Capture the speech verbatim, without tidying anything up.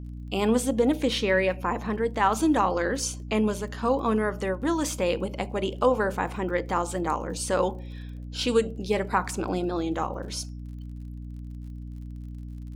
Anne was the beneficiary of five hundred thousand dollars and was the co-owner of their real estate with equity over five hundred thousand dollars, so she would get approximately a million dollars.